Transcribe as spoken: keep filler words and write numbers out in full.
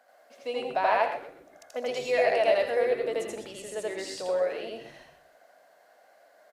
think back and to hear, again, I've heard bits and pieces of your story.